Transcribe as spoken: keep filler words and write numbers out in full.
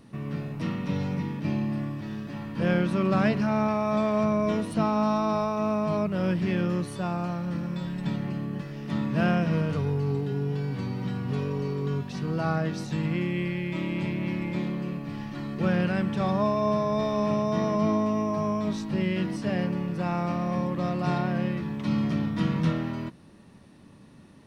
There's a lighthouse on a hillside that overlooks life's sea. When I'm tossed, it sends out a light